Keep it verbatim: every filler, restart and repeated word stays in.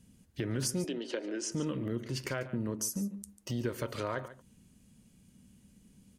Wir müssen die Mechanismen und Möglichkeiten nutzen, die der Vertrag